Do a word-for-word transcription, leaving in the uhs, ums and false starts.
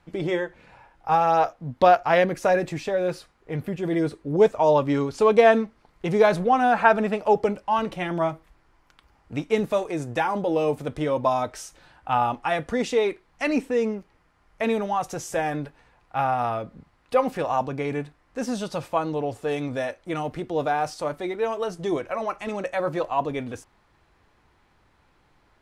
be here. Uh, but I am excited to share this in future videos with all of you. So again, if you guys want to have anything opened on camera, the info is down below for the P O box. Um, I appreciate anything anyone wants to send. Uh, don't feel obligated. This is just a fun little thing that, you know, people have asked, so I figured, you know what, let's do it. I don't want anyone to ever feel obligated to